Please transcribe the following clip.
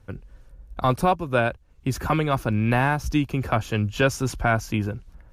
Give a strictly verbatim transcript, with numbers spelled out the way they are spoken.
On top of that, he's coming off a nasty concussion just this past season.